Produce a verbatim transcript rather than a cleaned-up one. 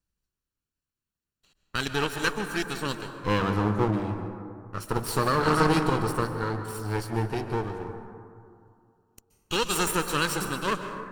Ah, liberou filé com fritas ontem. É, mas eu não comi. As tradicionais eu usarei todas, tá? Eu já experimentei todas. Todas as tradicionais você experimentou?